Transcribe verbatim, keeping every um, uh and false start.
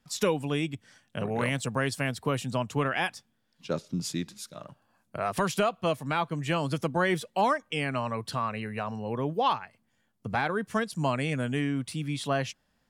Stove League. Uh, we'll answer Braves fans' questions on Twitter at Justin C. Toscano. Uh, first up uh, from Malcolm Jones. If the Braves aren't in on Ohtani or Yamamoto, why? The battery prints money and a new T V slash